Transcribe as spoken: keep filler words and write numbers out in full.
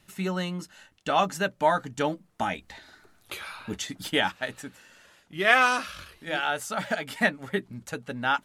feelings. Dogs that bark don't bite. God. Which, yeah. It's, yeah. Yeah. Sorry. Again, we're to the not